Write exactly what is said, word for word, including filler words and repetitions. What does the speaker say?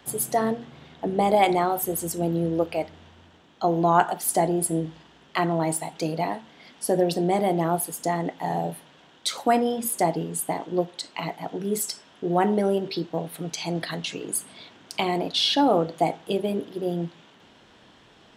is done. A meta-analysis is when you look at a lot of studies and analyze that data. So there was a meta-analysis done of twenty studies that looked at at least one million people from ten countries. And it showed that even eating